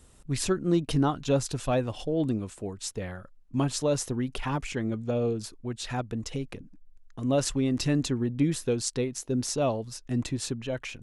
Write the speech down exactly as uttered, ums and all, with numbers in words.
We certainly cannot justify the holding of forts there, much less the recapturing of those which have been taken, unless we intend to reduce those states themselves into subjection.